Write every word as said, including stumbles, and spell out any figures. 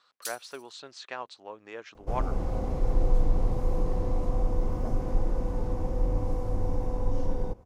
Perhaps they will send scouts along the edge of the water.